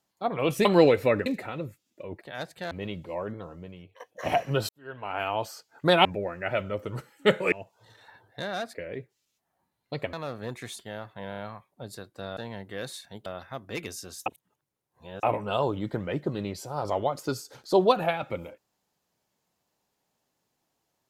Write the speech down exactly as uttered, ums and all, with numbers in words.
I don't know. It's I'm really fucking kind of okay. That's kind of a mini garden or a mini atmosphere in my house. Man, I'm boring. I have nothing really. Yeah, that's okay. Like kind of interesting. Yeah, you know, is it the thing? I guess. Uh, how big is this thing? Yeah, I don't know. You can make them any size. I watched this. So what happened?